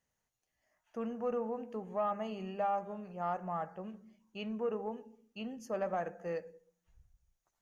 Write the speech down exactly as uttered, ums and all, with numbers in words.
துன்புறுவும் துவ்வாமை இல்லாகும் யார்மாட்டும் இன்புறுவும் இன்சொலவர்க்கு